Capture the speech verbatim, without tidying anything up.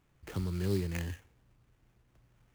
become a millionaire.